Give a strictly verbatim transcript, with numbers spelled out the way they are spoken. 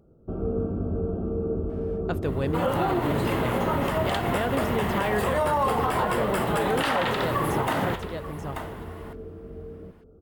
Of the women. Yeah, now there's an entire platform where you really hard to get things off. Hard to get things off.